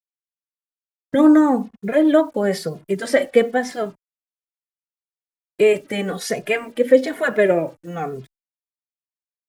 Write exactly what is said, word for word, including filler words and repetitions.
No, no, re loco eso. Entonces, ¿qué pasó? Este, no sé qué, qué fecha fue, pero no,